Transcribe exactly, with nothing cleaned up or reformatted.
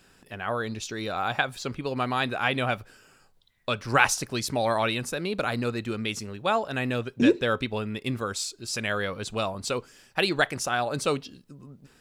in our industry. I have some people in my mind that I know have a drastically smaller audience than me, but I know they do amazingly well. And I know that, that there are people in the inverse scenario as well. And so how do you reconcile? And so